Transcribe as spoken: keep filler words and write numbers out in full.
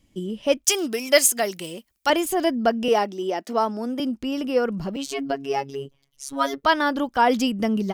ಈ ಹೆಚ್ಚಿನ್ ಬಿಲ್ಡರ್ಸ್‌ಗಳ್ಗೆ ಪರಿಸರದ್ ಬಗ್ಗೆಯಾಗ್ಲಿ ಅಥ್ವಾ ಮುಂದಿನ್ ಪೀಳ್ಗೆಯೋರ್ ಭವಿಷ್ಯದ್ ಬಗ್ಗೆಯಾಗ್ಲಿ ಸ್ವಲ್ಪನಾದ್ರೂ ಕಾಳ್ಜಿ ಇದ್ದಂಗಿಲ್ಲ.